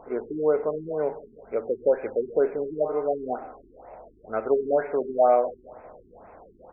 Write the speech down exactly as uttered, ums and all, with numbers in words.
je tu ekonomiju, jer to hoće, pa koji sam zadrugama, na drugom mjestu da